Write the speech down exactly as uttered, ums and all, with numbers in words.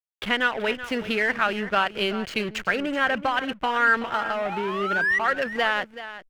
Cannot wait to hear how you got into training at a body farm, uh, or being even a part of that.